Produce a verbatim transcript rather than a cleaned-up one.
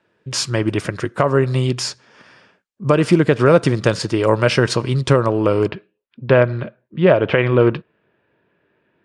maybe different recovery needs. But if you look at relative intensity or measures of internal load, then yeah, the training load